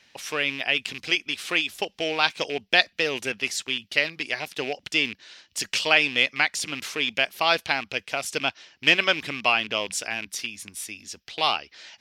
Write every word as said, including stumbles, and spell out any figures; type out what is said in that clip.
offering a completely free football lacquer or bet builder this weekend, but you have to opt in to claim it. Maximum free bet five pounds per customer, minimum combined odds and T's and C's apply.